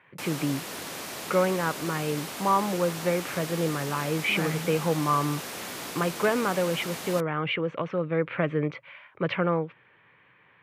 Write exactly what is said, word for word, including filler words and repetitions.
to be. Growing up, my mom was very present in my life. She right. was a stay-at-home mom. My grandmother, when she was still around, she was also a very present maternal